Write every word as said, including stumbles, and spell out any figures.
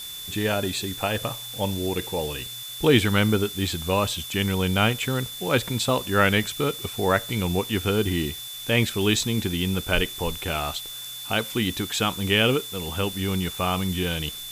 G R D C paper on water quality. Please remember that this advice is general in nature and always consult your own expert before acting on what you've heard here. Thanks for listening to the In the Paddock podcast. Hopefully you took something out of it that'll help you on your farming journey.